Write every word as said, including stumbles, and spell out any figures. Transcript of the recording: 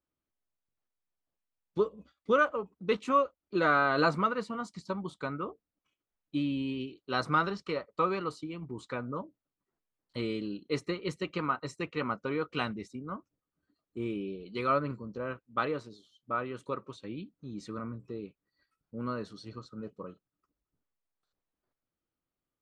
De hecho, la, las madres son las que están buscando, y las madres que todavía lo siguen buscando, el, este, este, quema, este crematorio clandestino, eh, llegaron a encontrar varios, de sus, varios cuerpos ahí, y seguramente uno de sus hijos son de por ahí.